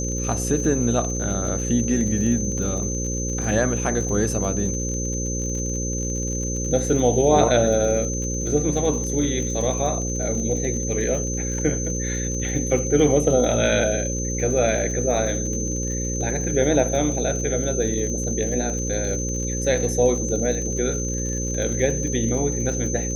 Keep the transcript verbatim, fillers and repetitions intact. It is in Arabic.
حسيت ان لا آه، في جيل جديد آه، هيعمل حاجة كويسة بعدين. نفس الموضوع آه، بالذات مصطفى الدسوقي بصراحة آه، مضحك بطريقة يعني اتفرجت له مثلا على كذا كذا من الحاجات اللي بيعملها، فاهم؟ حلقات اللي بيعملها زي مثلا بيعملها في ساقية الصاوي في الزمالك وكده. آه، بجد بيموت الناس من الضحك.